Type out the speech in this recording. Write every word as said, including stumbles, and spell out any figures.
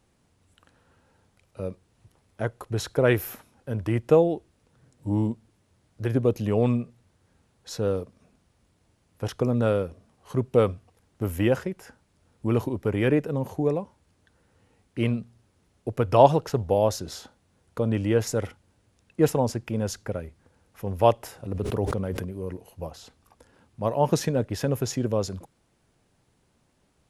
Uh, ek beskryf in detail hoe derde Bataljon se verskillende groepe beweeg het, hoe hulle geopereer het in Angola, en op 'n daaglikse basis kan die leser eerstehandse kennis kry van wat hulle betrokkenheid in die oorlog was. Maar aangesien ek die sinoffisier was en